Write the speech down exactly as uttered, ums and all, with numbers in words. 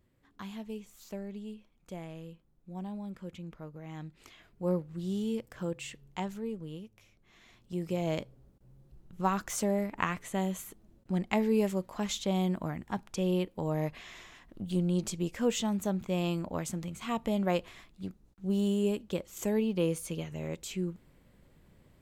I have a thirty-day one-on-one coaching program where we coach every week. You get Voxer access whenever you have a question or an update, or you need to be coached on something, or something's happened, right? You, we get thirty days together to